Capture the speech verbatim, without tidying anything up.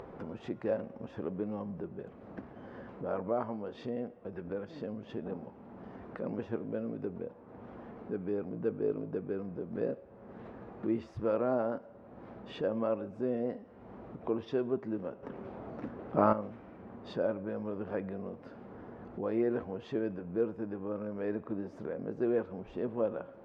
כמו שכאן, משה רבנו מדבר. בארבעה חומשים מדבר השם משה לאמור. כאן משה רבנו מדבר. מדבר, מדבר, מדבר, מדבר. ויש סברה שאמר את זה בכל שבט לבד. פעם שער ביום מרדכי גנות. הוא היה לך משה ודבר את הדברים האלה כל ישראל. מה זה היה לך משה? איפה הלך?